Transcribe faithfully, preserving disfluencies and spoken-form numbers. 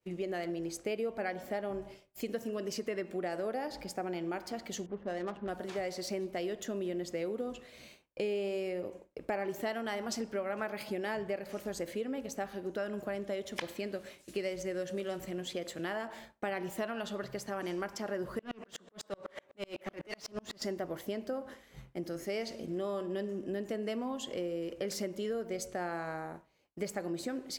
vivienda del Ministerio, paralizaron ciento cincuenta y siete depuradoras que estaban en marcha, que supuso además una pérdida de sesenta y ocho millones de euros. Eh, paralizaron además el programa regional de refuerzos de firme, que estaba ejecutado en un cuarenta y ocho por ciento y que desde dos mil once no se ha hecho nada. Paralizaron las obras que estaban en marcha, redujeron el presupuesto de carreteras en un sesenta por ciento. Entonces, no, no, no entendemos eh, el sentido de esta, de esta comisión.